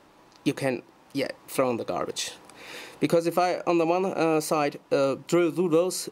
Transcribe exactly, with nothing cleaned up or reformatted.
you can yeah throw in the garbage. Because if I on the one uh, side uh, drill through those